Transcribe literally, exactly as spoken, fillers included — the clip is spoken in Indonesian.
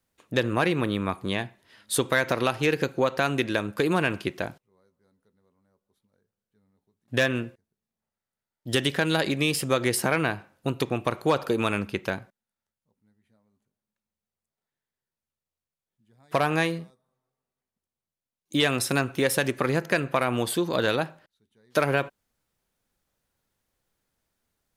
Dan mari menyimaknya, supaya terlahir kekuatan di dalam keimanan kita. Dan jadikanlah ini sebagai sarana untuk memperkuat keimanan kita. Perangai yang senantiasa diperlihatkan para musuh adalah terhadap